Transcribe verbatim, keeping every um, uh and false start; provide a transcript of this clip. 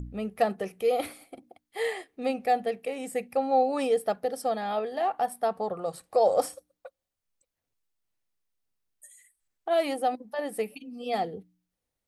Me encanta el que, me encanta el que dice como, uy, esta persona habla hasta por los codos. Ay, esa me parece genial.